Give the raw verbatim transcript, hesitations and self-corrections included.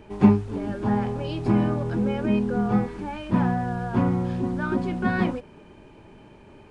Yeah, let me do a miracle, hater. Don't you buy me?